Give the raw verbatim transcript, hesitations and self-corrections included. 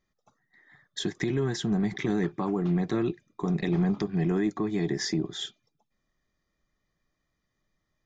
Su estilo es una mezcla de power metal con elementos melódicos y agresivos.